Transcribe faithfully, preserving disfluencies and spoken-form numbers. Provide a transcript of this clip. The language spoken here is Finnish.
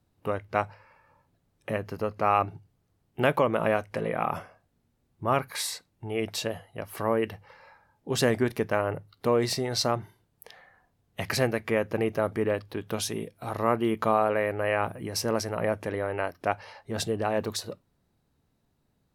että, että tota, nämä kolme ajattelijaa, Marx, Nietzsche ja Freud, usein kytketään toisiinsa. Ehkä sen takia, että niitä on pidetty tosi radikaaleina ja, ja sellaisina ajattelijoina, että jos niiden ajatukset